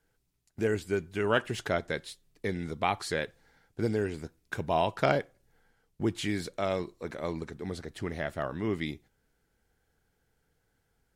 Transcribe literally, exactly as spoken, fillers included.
there's the director's cut that's in the box set, but then there's the Cabal cut, which is a, like, a, like a, almost like a two and a half hour movie.